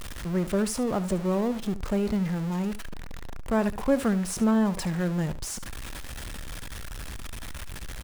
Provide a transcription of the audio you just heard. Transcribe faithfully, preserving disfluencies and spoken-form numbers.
The reversal of the role he played in her life brought a quivering smile to her lips.